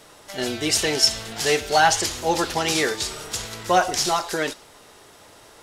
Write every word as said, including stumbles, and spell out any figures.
And these things, they've lasted over twenty years, but it's not current.